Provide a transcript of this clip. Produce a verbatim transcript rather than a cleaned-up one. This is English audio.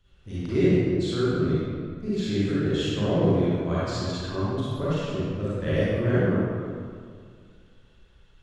He did, certainly. His favorite astrology advice is Tom's question of bad grammar.